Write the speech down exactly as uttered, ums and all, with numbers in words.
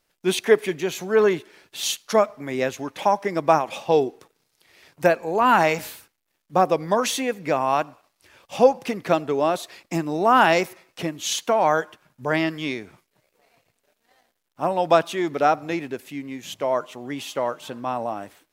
The scripture just really struck me as we're talking about hope. That life, by the mercy of God, hope can come to us and life can start brand new. I don't know about you, but I've needed a few new starts or restarts in my life.